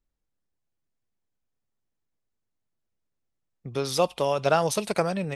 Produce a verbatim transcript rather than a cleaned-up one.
بالظبط اه. ده انا وصلت كمان ان